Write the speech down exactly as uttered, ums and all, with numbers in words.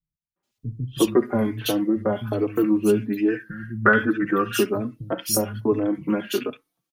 صبح پنجشنبه برخلاف روزهای دیگه بعد بیدار شدن از تخت بلند نشدم.